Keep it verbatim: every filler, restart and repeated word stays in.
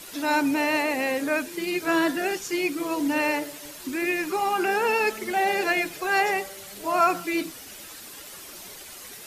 Jamais le petit vin de Sigournay, buvons-le clair et frais, profite